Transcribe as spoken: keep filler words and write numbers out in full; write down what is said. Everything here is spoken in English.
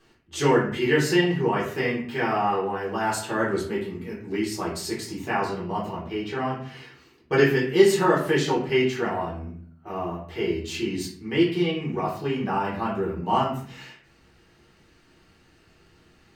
Jordan Peterson, who I think uh, when I last heard was making at least like sixty thousand dollars a month on Patreon. But if it is her official Patreon uh, page, she's making roughly nine hundred dollars a month.